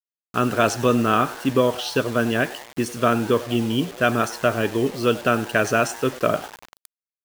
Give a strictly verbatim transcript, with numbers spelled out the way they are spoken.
Andras Bodnar, Tibor Chervaniak, Istvan Gorgeni, Tamas Farago, Zoltan Kazas, Dr